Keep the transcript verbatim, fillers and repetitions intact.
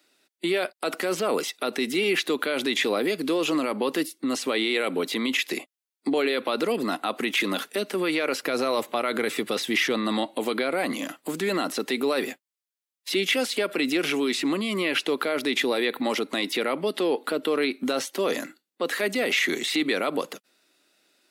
Я отказалась от идеи, что каждый человек должен работать на своей работе мечты. Более подробно о причинах этого я рассказала в параграфе, посвященному выгоранию, в двенадцатой главе. Сейчас я придерживаюсь мнения, что каждый человек может найти работу, которой достоин, подходящую себе работу.